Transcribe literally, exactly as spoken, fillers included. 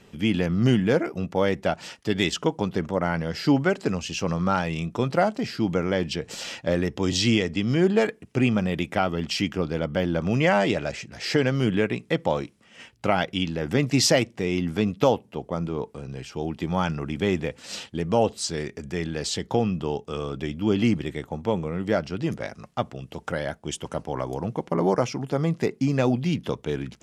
Wilhelm Müller, un poeta tedesco contemporaneo a Schubert, non si sono mai incontrati. Schubert legge eh, le poesie di Müller, prima ne ricava il ciclo della Bella Muniaia, la, la Schöne Müllerin, e poi tra il ventisette e il ventotto, quando eh, nel suo ultimo anno rivede le bozze del secondo eh, dei due libri che compongono il Viaggio d'inverno, appunto crea questo capolavoro, un capolavoro assolutamente inaudito per il